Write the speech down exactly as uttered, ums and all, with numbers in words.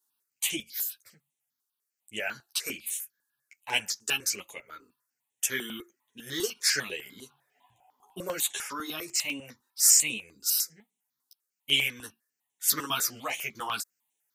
teeth. Yeah, teeth. And dental equipment. To literally almost creating scenes mm-hmm. in some of the most recognised